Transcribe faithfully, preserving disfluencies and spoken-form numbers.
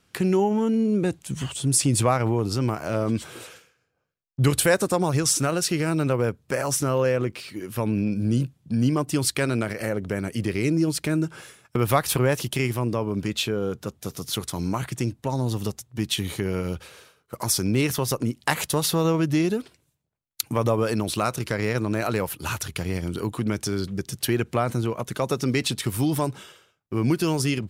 genomen. Met misschien zware woorden, maar... Um, Door het feit dat het allemaal heel snel is gegaan en dat wij pijlsnel eigenlijk van nie, niemand die ons kende naar eigenlijk bijna iedereen die ons kende, hebben we vaak het verwijt gekregen van dat we een beetje, dat dat, dat soort van marketingplan was of dat het een beetje ge, geasceneerd was, dat het niet echt was wat we deden. Wat dat we in ons latere carrière, dan, allee, of latere carrière, ook goed met de, met de tweede plaat en zo, had ik altijd een beetje het gevoel van, we moeten ons hier